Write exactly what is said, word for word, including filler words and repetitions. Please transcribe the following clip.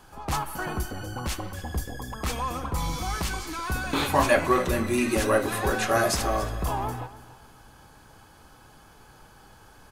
Performed at Brooklyn Vegan right before Trash Talk.